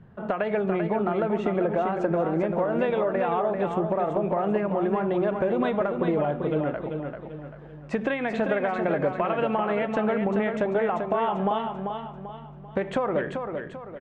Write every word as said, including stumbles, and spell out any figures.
தடைகள் நீங்கும், நல்ல விஷயங்களுக்காக சென்று வருவீங்க. குழந்தைகளுடைய ஆரோக்கியம் சூப்பரா இருக்கும். குழந்தைகள் மூலியமா நீங்க பெருமைப்படக்கூடிய வாய்ப்புகள் நடக்கும். சித்திரை நட்சத்திரக்காரங்களுக்கு பலவிதமான ஏற்றங்கள், முன்னேற்றங்கள், அப்பா அம்மா பெற்றோர்கள்